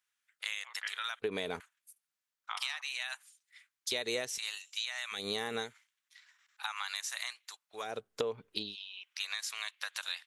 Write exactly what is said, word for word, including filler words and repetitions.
Eh, okay. Te tiro la primera. Ajá. ¿Qué harías? ¿Qué harías si el día de mañana amaneces en tu cuarto y tienes un extraterrestre